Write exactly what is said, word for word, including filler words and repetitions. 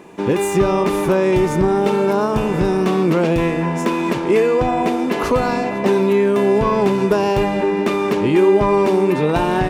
It's your face, my loving grace. You won't cry and you won't beg, you won't lie.